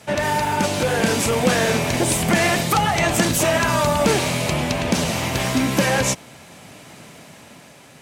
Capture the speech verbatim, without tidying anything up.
What happens when the Spitfire's in town?